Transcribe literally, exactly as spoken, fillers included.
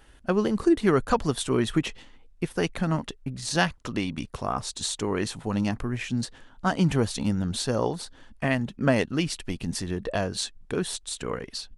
I will include here a couple of stories which, if they cannot exactly be classed as stories of warning apparitions, are interesting in themselves, and may at least be considered as ghost stories.